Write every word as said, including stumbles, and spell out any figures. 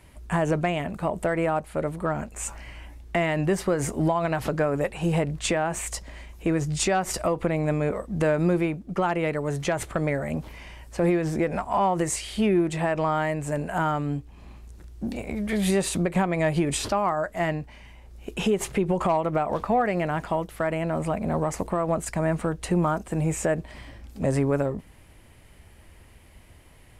has a band called thirty odd Foot of Grunts. And this was long enough ago that he had just, he was just opening the, mo the movie Gladiator was just premiering. So he was getting all these huge headlines and um, just becoming a huge star. And he, people called about recording, and I called Freddie and I was like, you know, Russell Crowe wants to come in for two months. And he said, is he with a